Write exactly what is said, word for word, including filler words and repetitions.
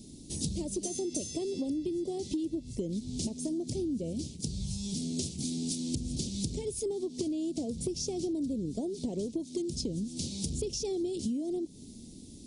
다수가 선택한 원빈과 비복근 막상막하인데 카리스마 복근을 더욱 섹시하게 만드는 건 바로 복근춤. 섹시함의 유연함